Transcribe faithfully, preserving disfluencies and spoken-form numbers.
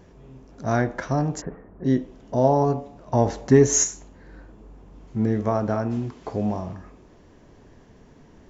I can't eat All of This Navratan Korma